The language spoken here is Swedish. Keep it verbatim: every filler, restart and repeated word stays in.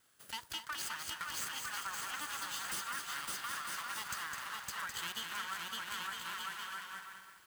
fifty percent